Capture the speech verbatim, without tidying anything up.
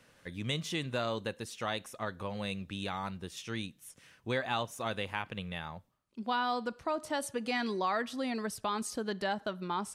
You mentioned, though, that the strikes are going beyond the streets. Where else are they happening now? While the protests began largely in response to the death of Mahsa